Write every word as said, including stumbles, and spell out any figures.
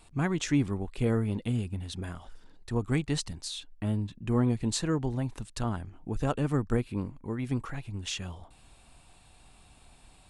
My retriever will carry an egg in his mouth to a great distance and during a considerable length of time without ever breaking or even cracking the shell.